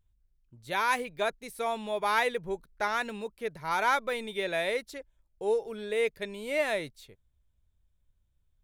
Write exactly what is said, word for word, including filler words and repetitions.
जाहि गतिसँ मोबाइल भुगतान मुख्यधारा बनि गेल अछि ओ उल्लेखनीय अछि।